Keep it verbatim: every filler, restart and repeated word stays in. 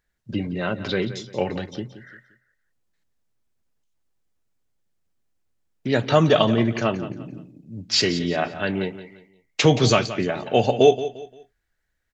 Dinle Drake oradaki. Ya tam bir Amerikan şeyi ya. Hani çok uzaktı ya. O, o